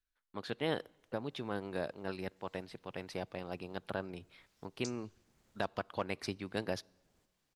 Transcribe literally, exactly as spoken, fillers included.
Maksudnya kamu cuma nggak ngelihat potensi-potensi apa yang lagi ngetren nih. Mungkin dapat koneksi juga nggak?